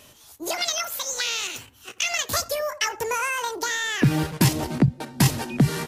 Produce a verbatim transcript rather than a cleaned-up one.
You wanna know, say, uh, I'm gonna take you out the mall and die.